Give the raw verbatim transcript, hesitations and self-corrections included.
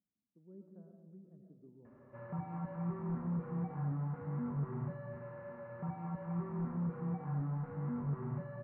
The waiter re-entered the room.